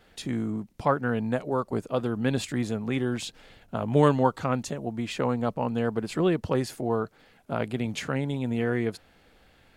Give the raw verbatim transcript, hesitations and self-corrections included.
to partner and network with other ministries and leaders. Uh, more and more content will be showing up on there, but it's really a place for uh, getting training in the area of